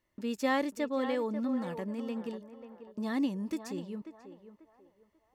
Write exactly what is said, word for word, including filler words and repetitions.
വിചാരിച്ച പോലെ ഒന്നും നടന്നില്ലെങ്കിൽ ഞാൻ എന്ത് ചെയ്യും?